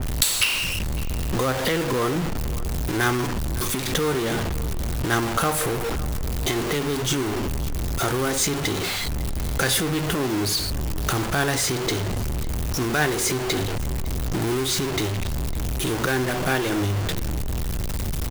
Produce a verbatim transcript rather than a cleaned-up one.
got Elgon, nam Victoria, nam Kafue, Entebbe Juu, Arua City, Kashubi Tombs, Kampala City, Mbale City, Gulu City, Uganda Parliament.